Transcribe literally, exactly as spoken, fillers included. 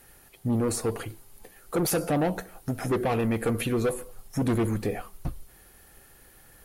Minos reprit: — Comme saltimbanque, vous pouvez parler, mais comme philosophe, vous devez vous taire.